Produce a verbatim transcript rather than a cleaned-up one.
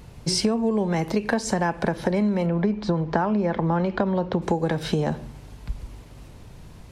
La posició volumètrica serà preferentment horitzontal i harmònica amb la topografia.